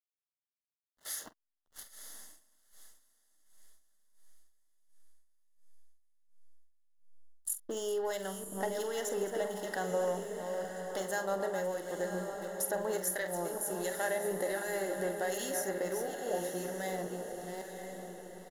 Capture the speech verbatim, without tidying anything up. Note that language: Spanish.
Y bueno, allí voy a seguir planificando, pensando dónde me voy, porque está muy extremo. Si viajar en el interior de- del país, de Perú, o si irme